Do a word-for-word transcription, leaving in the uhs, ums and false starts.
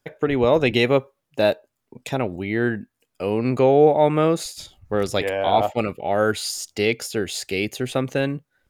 pretty well. They gave up that kind of weird own goal almost, where it was like yeah. off one of our sticks or skates or something.